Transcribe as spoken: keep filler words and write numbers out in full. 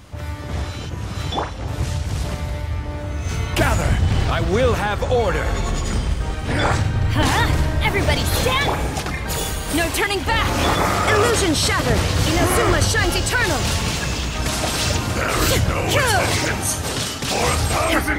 Gather! I will have order! Huh? Everybody stand! No turning back! Illusion shattered! Inazuma shines eternal! There is no resistance for a thousand